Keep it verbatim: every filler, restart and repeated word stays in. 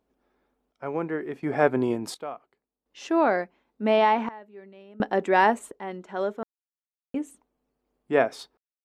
I wonder if you have any in stock. Sure. May I have your name, address, and telephone, please? Yes.